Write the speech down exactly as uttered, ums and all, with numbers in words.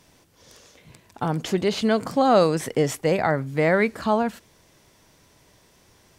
Um, traditional clothes is they are very colorful.